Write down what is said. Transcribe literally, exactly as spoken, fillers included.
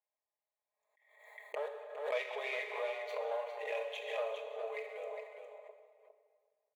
Bikeway runs along the edge of Louisville.